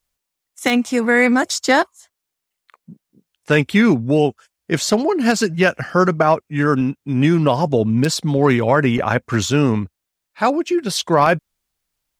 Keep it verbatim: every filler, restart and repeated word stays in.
Thank you very much, Jeff. Thank you. Well, if someone hasn't yet heard about your n- new novel, Miss Moriarty, I presume, how would you describe